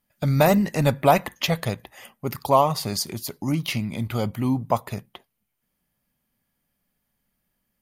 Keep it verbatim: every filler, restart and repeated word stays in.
A man in a black jacket with glasses is reaching into a blue bucket.